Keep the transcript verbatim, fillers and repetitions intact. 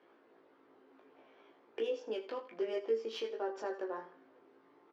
Песни топ две тысячи двадцатого.